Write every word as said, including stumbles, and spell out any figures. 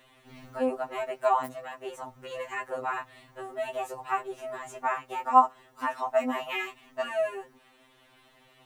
ก็อยู่กับแม่ไปก่อนใช่ไหมปีสองปีแล้วถ้าเกิดว่าเออแม่แกสุขภาพดีขึ้นมาใช่ปะแกก็ค่อยขอไปใหม่ไงเออ